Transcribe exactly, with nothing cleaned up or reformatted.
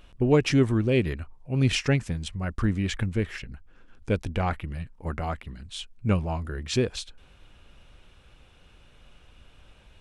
But what you have related only strengthens my previous conviction that the document or documents no longer exist.